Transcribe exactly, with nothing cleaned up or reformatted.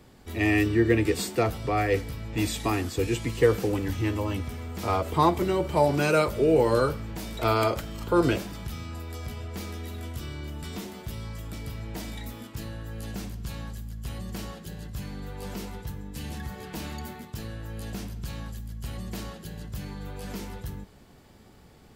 and you're gonna get stuck by these spines. So just be careful when you're handling uh, pompano, palmetto, or uh, permit.